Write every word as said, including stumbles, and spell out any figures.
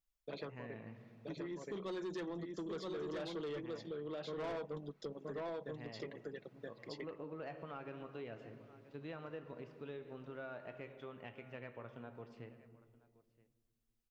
আসার পরে স্কুল কলেজে যে বন্ধুত্বগুলো ছিল এগুলো আসলে এগুলো ছিল এগুলো আসলে র বন্ধুত্ব র বন্ধুত্ব যেটা ওগুলো ওগুলো এখনো আগের মতোই আছে। যদি আমাদের স্কুলের বন্ধুরা এক একজন এক এক জায়গায় পড়াশোনা করছে,